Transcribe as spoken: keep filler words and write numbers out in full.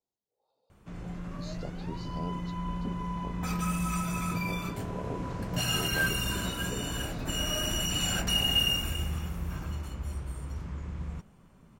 He stuck his hand to the point of the ground where one of his